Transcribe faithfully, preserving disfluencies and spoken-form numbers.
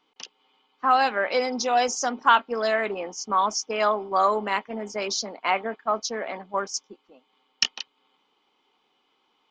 However, it enjoys some popularity in small-scale, low-mechanization agriculture and horse-keeping.